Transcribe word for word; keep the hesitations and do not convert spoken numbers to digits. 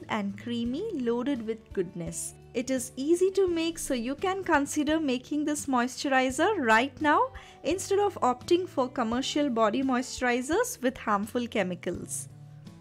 and creamy, loaded with goodness. It is easy to make, so you can consider making this moisturizer right now instead of opting for commercial body moisturizers with harmful chemicals.